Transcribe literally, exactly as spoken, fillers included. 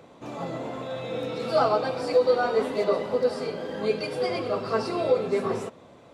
実は私事なんですけど、今年熱血テレビの歌唱王に出ました。